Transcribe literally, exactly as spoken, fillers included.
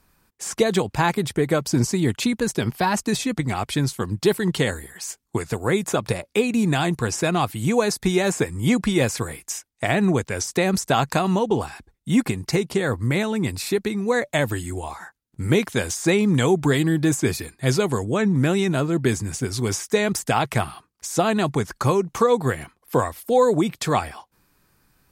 Schedule package pickups and see your cheapest and fastest shipping options from different carriers, with rates up to eighty-nine percent off U S P S and U P S rates. And with the Stamps dot com mobile app, you can take care of mailing and shipping wherever you are. Make the same no-brainer decision as over one million other businesses with Stamps dot com. Sign up with code PROGRAM for a four-week trial.